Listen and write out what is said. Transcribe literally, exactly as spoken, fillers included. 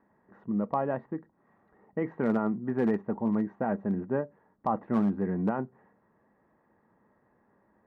kısmında paylaştık. Ekstradan bize destek olmak isterseniz de Patreon üzerinden